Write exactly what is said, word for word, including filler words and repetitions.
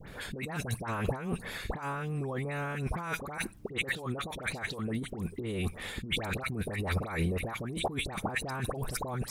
ในด้านต่างๆทั้งทางหน่วยงานภาครัฐเอกชนและก็ประชาชนในญี่ปุ่นเองมีการรับมือกันอย่างไรนะครับวันนี้คุยกับอาจารย์พงศกร